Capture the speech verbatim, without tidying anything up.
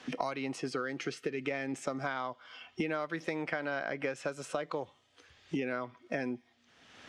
audiences are interested again somehow. You know, everything kind of, I guess, has a cycle, you know, and